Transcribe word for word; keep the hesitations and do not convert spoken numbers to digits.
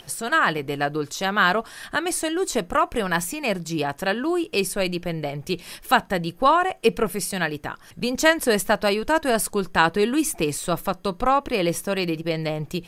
personale della Dolce Amaro ha messo in luce proprio una sinergia tra lui e i suoi dipendenti, fatta di cuore e professionalità. Vincenzo è stato aiutato e ascoltato e lui stesso ha fatto proprie le storie dei dipendenti,